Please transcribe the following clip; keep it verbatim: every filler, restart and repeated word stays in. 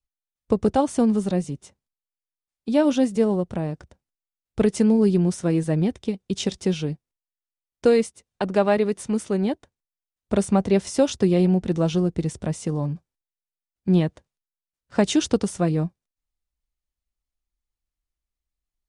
Попытался он возразить. Я уже сделала проект. Протянула ему свои заметки и чертежи. То есть, отговаривать смысла нет? Просмотрев все, что я ему предложила, переспросил он. Нет. Хочу что-то свое.